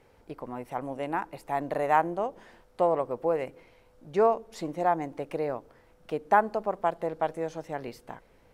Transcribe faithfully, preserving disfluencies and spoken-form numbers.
y, como dice Almudena, está enredando todo lo que puede. Yo, sinceramente, creo que tanto por parte del Partido Socialista